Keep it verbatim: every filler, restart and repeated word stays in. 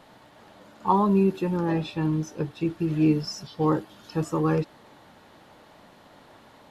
All new generations of G P Us support tessellation.